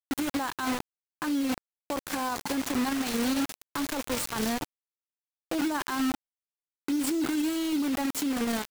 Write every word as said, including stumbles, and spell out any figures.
जेब्ला आं आंनि हरखाब दोनथुमनांनायनि आंखालखौ सानो अब्ला आं मिजिं गैयै मोन्दांथि मोनो।